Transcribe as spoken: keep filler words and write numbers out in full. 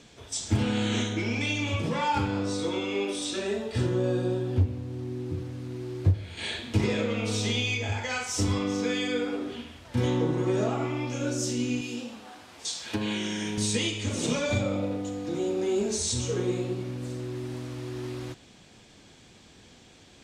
Ni mon braço no secret. Guarantee I got something under the sea. Take a float, gleaming stream.